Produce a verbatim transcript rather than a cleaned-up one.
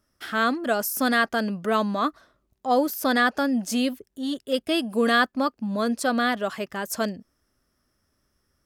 हाम र सनातन ब्रह्म औ सनातन जीव यी एकै गुणात्मक मञ्चमा रहेका छन्।